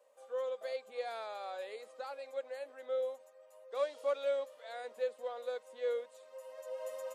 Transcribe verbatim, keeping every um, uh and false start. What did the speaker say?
Slovakia. He's starting with an entry move, going for the loop, and this one looks huge.